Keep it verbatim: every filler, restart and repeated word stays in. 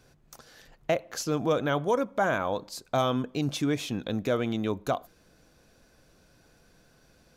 Excellent work. Now, what about um, intuition and going in your gut?